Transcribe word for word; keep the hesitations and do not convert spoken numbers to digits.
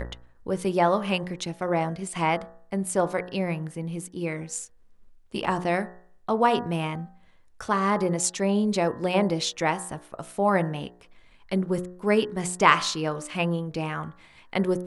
with a yellow handkerchief around his head and silver earrings in his ears. The other, a white man, clad in a strange, outlandish dress of a foreign make, and with great mustachios hanging down, and with